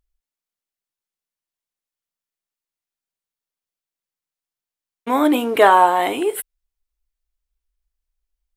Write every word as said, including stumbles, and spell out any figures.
Morning, guys.